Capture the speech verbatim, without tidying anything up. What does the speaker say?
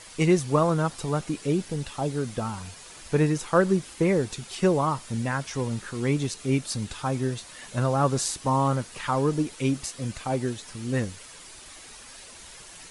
It is well enough to let the ape and tiger die, but it is hardly fair to kill off the natural and courageous apes and tigers and allow the spawn of cowardly apes and tigers to live.